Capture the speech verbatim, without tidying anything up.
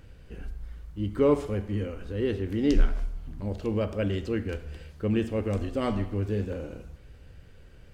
Il coffre et puis euh, ça y est, c'est fini là. On retrouve après les trucs, euh, comme les trois quarts du temps, du côté de,